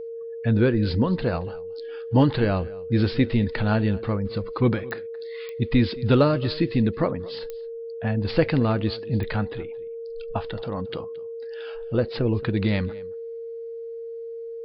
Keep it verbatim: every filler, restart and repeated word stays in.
And where is Montreal? Montreal is a city in Canadian province of Quebec. It is the largest city in the province and the second largest in the country after Toronto. Let's have a look at the game.